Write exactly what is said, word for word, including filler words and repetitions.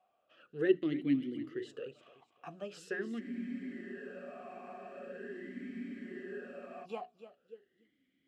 Read by Gwendolyn Christie. And they sound like... Yeah, yeah, yeah.